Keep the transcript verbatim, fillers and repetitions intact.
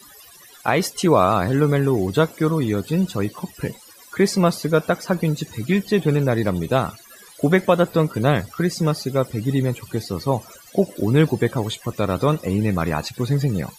아이스티와 헬로멜로 오작교로 이어진 저희 커플. 크리스마스가 딱 사귄 지 백 일째 되는 날이랍니다. 고백받았던 그날 크리스마스가 백 일이면 좋겠어서 꼭 오늘 고백하고 싶었다라던 애인의 말이 아직도 생생해요.